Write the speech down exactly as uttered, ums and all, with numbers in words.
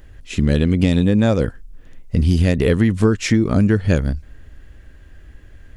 She met him again in another, and he had every virtue under heaven.